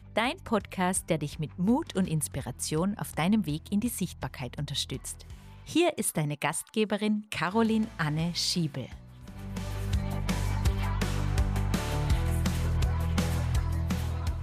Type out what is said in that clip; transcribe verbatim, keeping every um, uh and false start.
Dein Podcast, der dich mit Mut und Inspiration auf deinem Weg in die Sichtbarkeit unterstützt. Hier ist deine Gastgeberin Caroline Anne Schiebel.